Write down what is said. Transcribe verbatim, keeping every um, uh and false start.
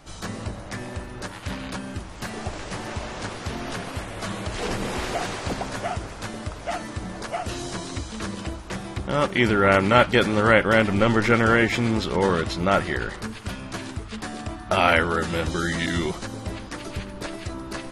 Well, either I'm not getting the right random number generations, or it's not here. I remember you.